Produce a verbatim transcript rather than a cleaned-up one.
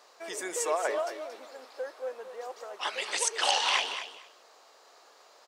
He's inside. He's encircling the jail for like I'm in the sky.